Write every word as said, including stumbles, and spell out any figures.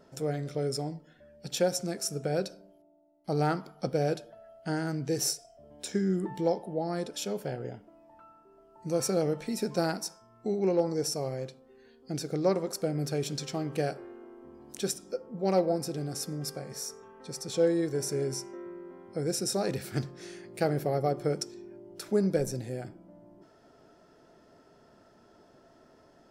Throwing clothes on, a chest next to the bed, a lamp, a bed, and this two block wide shelf area. As I said, I repeated that all along this side and took a lot of experimentation to try and get just what I wanted in a small space. Just to show you, this is, oh this is slightly different. Cabin five, I put twin beds in here.